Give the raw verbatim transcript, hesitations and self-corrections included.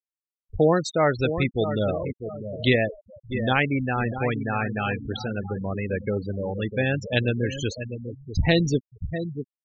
Porn stars that Porn people stars know that people get ninety-nine point nine nine percent of the money that goes into OnlyFans, and then there's just and then there's just tens of tens of